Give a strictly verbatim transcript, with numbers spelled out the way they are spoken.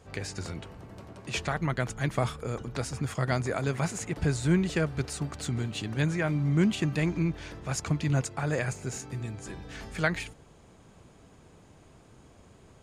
Gäste sind. Ich starte mal ganz einfach, äh, und das ist eine Frage an Sie alle. Was ist Ihr persönlicher Bezug zu München? Wenn Sie an München denken, was kommt Ihnen als allererstes in den Sinn? Vielleicht